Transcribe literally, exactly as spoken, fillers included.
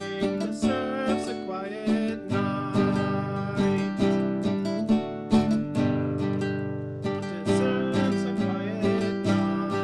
deserves a quiet night. Deserves a quiet night.